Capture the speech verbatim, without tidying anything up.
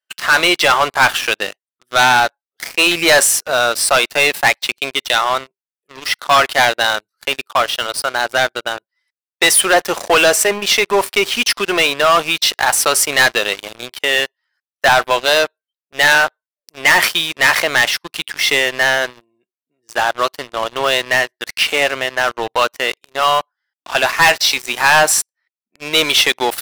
همه جهان پخش شده و خیلی از سایت های فکت چکینگ جهان روش کار کردن، خیلی کارشناسا نظر دادن. به صورت خلاصه میشه گفت که هیچ کدوم اینا هیچ اساسی نداره، یعنی که در واقع نه نخی نخ مشکوکی توشه، نه ذرات نانوه، نه کرم، نه ربات. اینا حالا هر چیزی هست نمیشه گفت